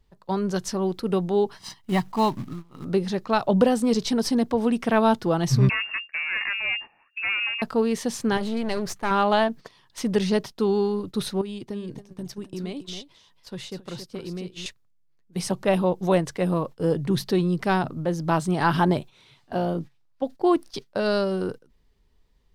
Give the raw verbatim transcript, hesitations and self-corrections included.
tak on za celou tu dobu, jako bych řekla, obrazně řečeno si nepovolí kravatu a nesundá. Takový se snaží neustále si držet tu, tu svoji, ten, ten, ten svůj image, což je což prostě, je prostě image vysokého vojenského uh, důstojníka bez bázně a hany. Uh, pokud uh,